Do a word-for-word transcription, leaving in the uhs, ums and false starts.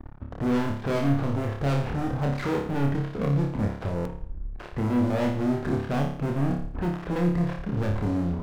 The old servant of the establishment had short notice of the threshold. Stealing egg week is that given to its latest retinue.